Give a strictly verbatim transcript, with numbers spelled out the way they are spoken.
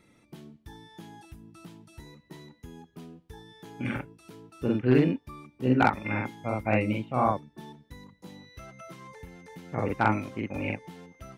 นะส่วนพื้นพื้นหลังนะถ้าใครนี่ชอบชอบไปตั้งที่ตรงนี้